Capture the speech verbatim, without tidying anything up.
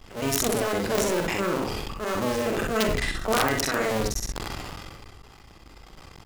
I used to be the only person in the panel. Um, like, a lot of times,